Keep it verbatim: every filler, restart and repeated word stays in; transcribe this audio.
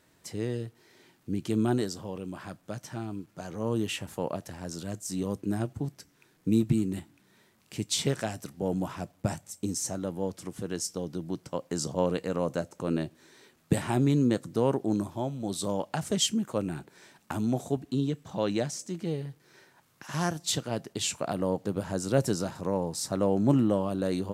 میگه من اظهار محبتم برای شفاعت حضرت زیاد نبود. میبینه که چقدر با محبت این صلوات رو فرستاده بود تا اظهار ارادت کنه، به همین مقدار اونها مضاعفش میکنن. اما خب این یه پایه است دیگه. هر چقدر عشق و علاقه به حضرت زهرا سلام الله علیها